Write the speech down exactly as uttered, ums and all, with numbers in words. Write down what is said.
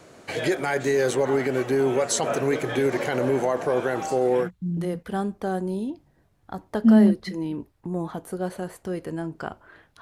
Getting ideas, what are we going to do, what's something we can do to kind of move our program forward. で、プランターにあったかいうちにもう発芽させといてなんか